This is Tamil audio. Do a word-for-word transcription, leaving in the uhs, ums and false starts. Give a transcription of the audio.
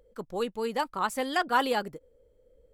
போய் போய் தான் காசெல்லாம் காலியாகுது.